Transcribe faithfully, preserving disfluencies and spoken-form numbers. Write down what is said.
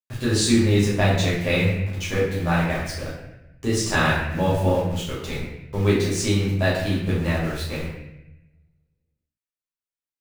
After the Sudanese adventure came the trip to Madagascar, this time more for constructing, from which it seemed that he could never escape.